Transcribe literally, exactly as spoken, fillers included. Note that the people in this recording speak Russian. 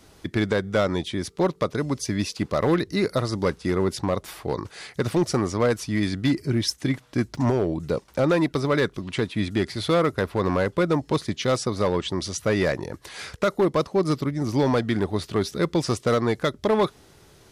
И передать данные через порт потребуется ввести пароль и разблокировать смартфон. Эта функция называется ю эс би Restricted Mode. Она не позволяет подключать ю эс би-аксессуары к айфонам и айпэдам после часа в залоченном состоянии. Такой подход затруднит взлом мобильных устройств Apple со стороны как правоохранительных